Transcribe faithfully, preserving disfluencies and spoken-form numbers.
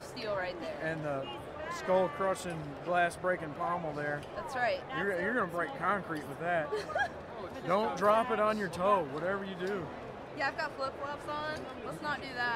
Steel right there. And the skull-crushing, glass-breaking pommel there. That's right. You're, you're going to break concrete with that. Don't drop it on your toe, whatever you do. Yeah, I've got flip-flops on. Let's not do that.